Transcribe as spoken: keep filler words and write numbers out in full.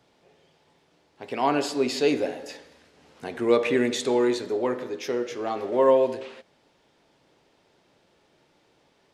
I can honestly say that. I grew up hearing stories of the work of the church around the world.